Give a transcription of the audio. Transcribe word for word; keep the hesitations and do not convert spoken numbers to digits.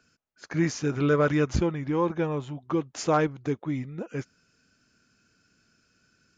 Scrisse delle variazioni di organo su "God Save the Queen" e